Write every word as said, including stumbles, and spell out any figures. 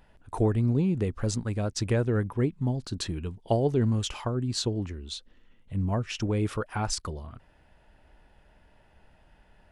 Accordingly, they presently got together a great multitude of all their most hardy soldiers, and marched away for Ascalon.